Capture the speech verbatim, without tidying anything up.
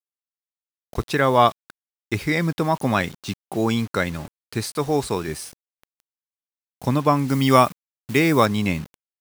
こちらは エフエム 苫小牧実行委員会のテスト放送です。この番組はれいわにねん